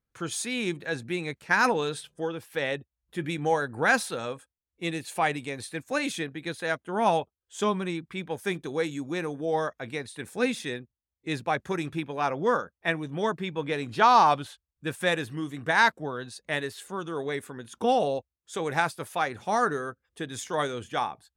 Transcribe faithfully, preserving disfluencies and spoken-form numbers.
perceived as being a catalyst for the Fed to be more aggressive in its fight against inflation, because after all, so many people think the way you win a war against inflation is by putting people out of work. And with more people getting jobs, the Fed is moving backwards and is further away from its goal. So it has to fight harder to destroy those jobs.